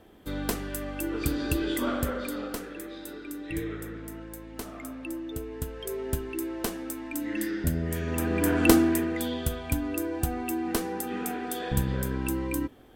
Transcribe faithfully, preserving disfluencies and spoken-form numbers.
This is just my grandson that used to deal with it.